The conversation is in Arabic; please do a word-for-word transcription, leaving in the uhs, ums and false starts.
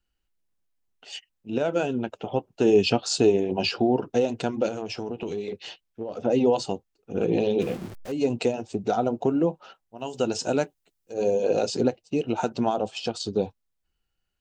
اللعبة إنك تحط شخص مشهور أيا كان بقى شهرته إيه، في أي وسط، آه، أيا كان في العالم كله، وأنا أفضل أسألك آه، أسئلة كتير لحد ما أعرف الشخص ده.